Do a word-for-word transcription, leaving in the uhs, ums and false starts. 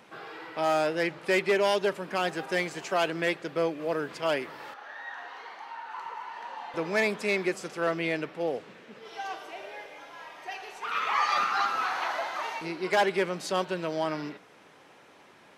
Uh, they, they did all different kinds of things to try to make the boat watertight. The winning team gets to throw me in the pool. You, you got to give them something to want them